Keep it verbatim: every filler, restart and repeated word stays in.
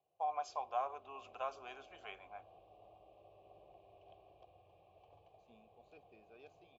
forma mais saudável dos brasileiros viverem, né? Sim, com certeza. E assim,